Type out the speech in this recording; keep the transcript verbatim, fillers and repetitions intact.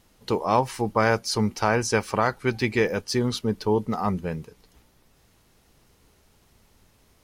auf, wobei er zum Teil sehr fragwürdige Erziehungsmethoden anwendet.